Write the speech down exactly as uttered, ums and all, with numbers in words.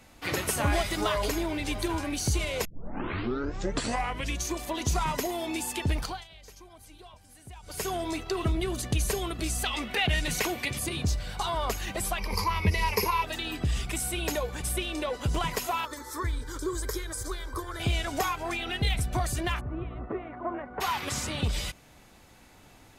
What did my community do to me, shit? For poverty, truthfully try to ruin me, skipping class. Truancy officers out pursuing me through the music. He's soon to be something better than school can teach. Uh, it's like I'm climbing out of poverty. Casino, casino, black five and three. Lose again, I swear I'm gonna hit a robbery on the next person I see it big from that slot machine.